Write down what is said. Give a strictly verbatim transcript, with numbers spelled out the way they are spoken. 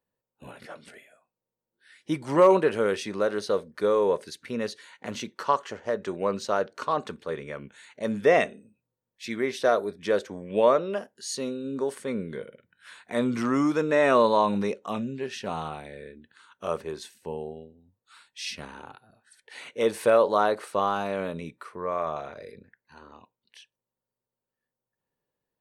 I want to come for you. He groaned at her as she let herself go of his penis, and she cocked her head to one side, contemplating him. And then she reached out with just one single finger and drew the nail along the underside of his full shaft. It felt like fire, and he cried out.